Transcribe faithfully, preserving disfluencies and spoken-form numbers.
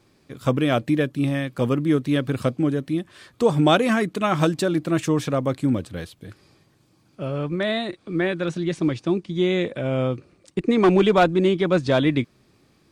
खबरें आती रहती हैं, कवर भी होती हैं, फिर ख़त्म हो जाती हैं। तो हमारे यहाँ इतना हलचल, इतना शोर शराबा क्यों मच रहा है इस पर? uh, मैं मैं दरअसल ये समझता हूँ कि ये uh, इतनी मामूली बात भी नहीं कि बस जाली